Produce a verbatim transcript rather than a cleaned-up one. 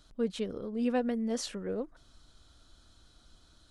Would you leave him in this room?